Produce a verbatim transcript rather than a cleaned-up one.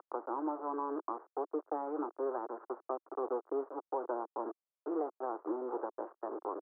az Amazonon, a Spotify-on, a Fővároshoz kapcsolódó Facebook oldalakon, illetve az Én Budapesten